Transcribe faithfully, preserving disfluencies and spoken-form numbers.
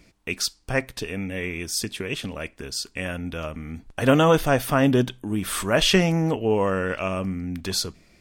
expect in a situation like this. And um, I don't know if I find it refreshing or um, disappointing.